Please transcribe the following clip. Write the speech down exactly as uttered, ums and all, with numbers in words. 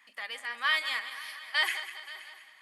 Quitar esa maña.